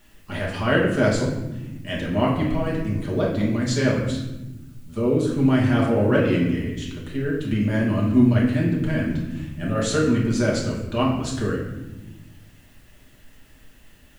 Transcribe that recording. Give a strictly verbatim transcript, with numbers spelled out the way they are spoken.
I have hired a vessel, and am occupied in collecting my sailors. Those whom I have already engaged appear to be men on whom I can depend, and are certainly possessed of dauntless courage.